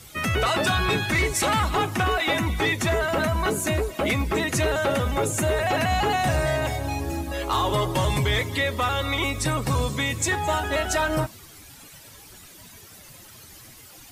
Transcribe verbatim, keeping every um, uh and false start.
पीछा हटा इंतजाम से इंतजाम से आओ बॉम्बे के बानी जुहू बीच पाए जानू।